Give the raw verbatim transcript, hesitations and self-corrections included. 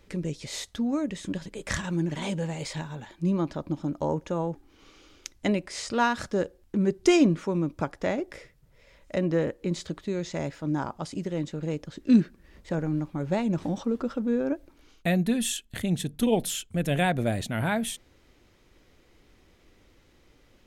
Ik een beetje stoer, dus toen dacht ik, ik ga mijn rijbewijs halen. Niemand had nog een auto. En ik slaagde meteen voor mijn praktijk. En de instructeur zei van, nou, als iedereen zo reed als u, zouden er nog maar weinig ongelukken gebeuren. En dus ging ze trots met een rijbewijs naar huis.